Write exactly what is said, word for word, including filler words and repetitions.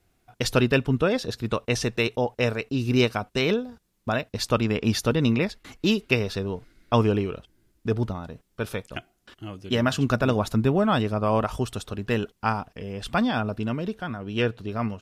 Storytel punto es, escrito S T O R Y T E L, ¿vale? Story de historia en inglés. ¿Y qué es, Edu? Audiolibros. De puta madre. Perfecto. Ah, y además un catálogo bastante bueno. Ha llegado ahora justo Storytel a eh, España, a Latinoamérica. Han abierto, digamos,